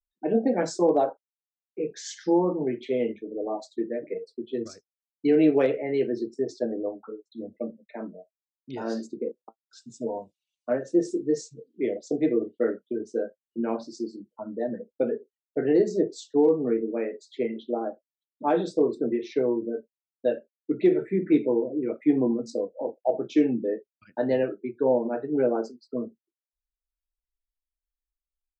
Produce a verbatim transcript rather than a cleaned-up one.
I don't think I saw that extraordinary change over the last two decades, which is right. the only way any of us exist any longer is to be in front of the camera yes. and is to get facts and so on. And it's this, this, you know, some people refer to it as a narcissism pandemic, but it, but it is extraordinary the way it's changed life. I just thought it was going to be a show that, that would give a few people, you know, a few moments of, of opportunity, right. and then it would be gone. I didn't realize it was going to